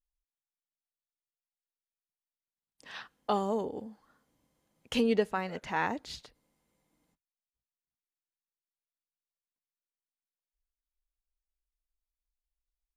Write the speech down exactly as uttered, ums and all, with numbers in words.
Oh, can you define attached?